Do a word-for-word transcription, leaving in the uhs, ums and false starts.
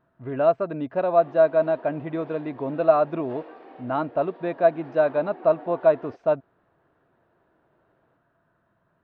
ವಿಳಾಸದ ನಿಖರವಾದ ಜಾಗನ ಕಂಡುಹಿಡಿಯೋದ್ರಲ್ಲಿ ಗೊಂದಲ ಆದ್ರೂ ನಾನ್ ತಲುಪಬೇಕಾಗಿದ್ದ ಜಾಗನ ತಲುಪೋಕಾಯ್ತು. ಸದ್